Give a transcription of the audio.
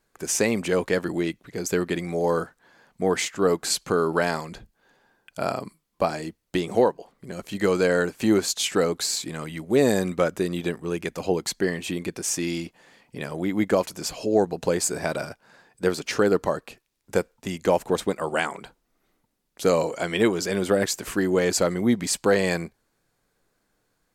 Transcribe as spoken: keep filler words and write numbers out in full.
the same joke every week because they were getting more more strokes per round um, by being horrible. You know, if you go there, the fewest strokes, you know, you win, but then you didn't really get the whole experience. You didn't get to see, you know, we, we golfed at this horrible place that had a, there was a trailer park that the golf course went around. So, I mean, it was, and it was right next to the freeway. So, I mean, we'd be spraying